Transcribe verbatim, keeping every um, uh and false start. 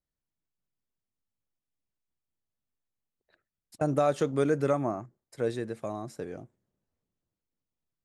Sen daha çok böyle drama, trajedi falan seviyorsun.